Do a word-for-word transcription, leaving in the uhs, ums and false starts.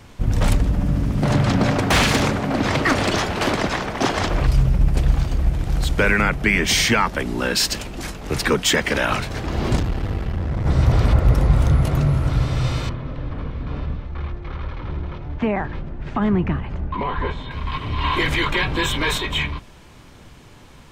This better not be a shopping list. Let's go check it out. There. Finally got it. Marcus, if you get this message,